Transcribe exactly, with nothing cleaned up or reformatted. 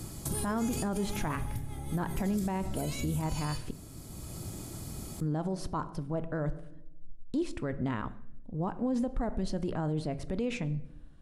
found the other's track, not turning back as he had half level spots of wet earth. Eastward now. What was the purpose of the other's expedition?